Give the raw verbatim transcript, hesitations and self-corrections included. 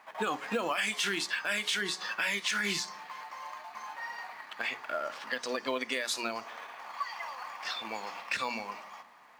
No, no, I hate trees. I hate trees. I hate trees. I uh, forgot to let go of the gas on that one. Come on, come on.